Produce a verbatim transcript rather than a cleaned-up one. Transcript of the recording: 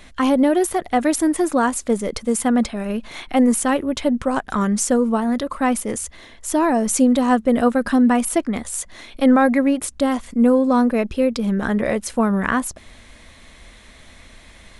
I had noticed that ever since his last visit to the cemetery and the sight which had brought on so violent a crisis, sorrow seemed to have been overcome by sickness, and Marguerite's death no longer appeared to him under its former aspect.